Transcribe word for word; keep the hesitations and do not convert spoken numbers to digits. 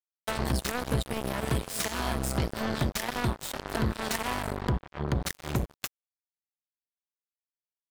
As broke as reality starts spinning me down, shut them all out.